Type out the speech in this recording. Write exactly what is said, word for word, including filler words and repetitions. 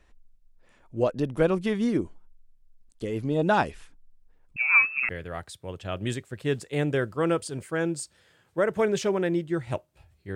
What did Gretel give you? Gave me a knife. Bury the Rock, Spoil the Child. Music for kids and their grown-ups and friends. We're at a point in the show when I need your help.